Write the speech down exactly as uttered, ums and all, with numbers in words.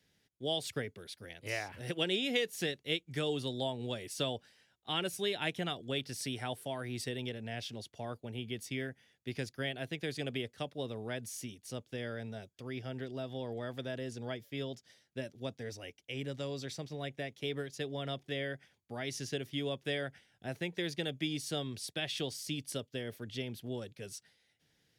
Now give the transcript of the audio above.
wall scrapers, Grant. Yeah. When he hits it, it goes a long way. So, honestly, I cannot wait to see how far he's hitting it at Nationals Park when he gets here because, Grant, I think there's going to be a couple of the red seats up there in the three hundred level or wherever that is in right field that, what, there's like eight of those or something like that. Kabert's hit one up there. Bryce has hit a few up there. I think there's going to be some special seats up there for James Wood because